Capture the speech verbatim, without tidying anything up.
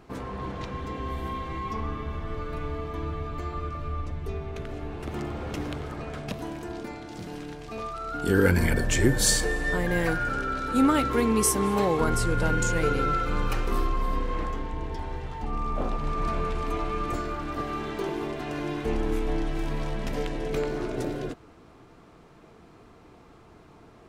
You're running out of juice. I know. You might bring me some more once you're done training.